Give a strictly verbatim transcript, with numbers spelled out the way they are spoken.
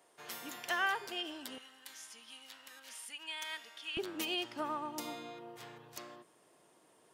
You got me used to you, singing to keep me calm.